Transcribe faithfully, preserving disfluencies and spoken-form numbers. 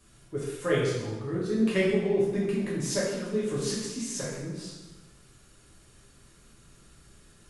with phrasemongers incapable of thinking consecutively for sixty seconds.